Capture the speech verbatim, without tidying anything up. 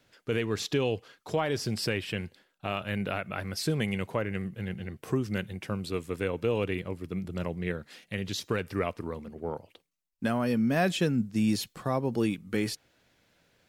but they were still quite a sensation. Uh, and I, I'm assuming, you know, quite an, an, an improvement in terms of availability over the, the metal mirror, and it just spread throughout the Roman world. Now, I imagine these probably based